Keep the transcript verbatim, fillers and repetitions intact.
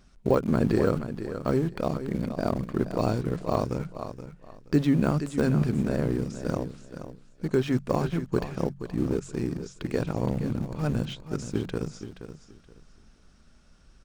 What, my dear, my dear, are you talking about? Replied her father. Did you not send him there yourself, because you thought it would help Ulysses to get home and punish the suitors?